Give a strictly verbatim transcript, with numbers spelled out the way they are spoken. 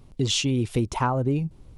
Is she fatality?